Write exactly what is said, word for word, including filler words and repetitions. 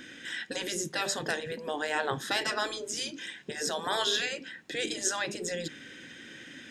Les visiteurs sont arrivés de Montréal en fin d'avant-midi, ils ont mangé, puis ils ont été dirigés